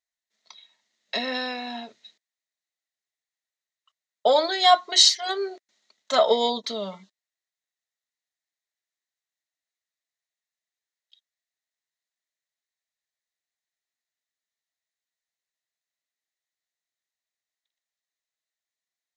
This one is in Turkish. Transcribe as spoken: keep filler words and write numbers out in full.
Eee Onu yapmışlığım da oldu.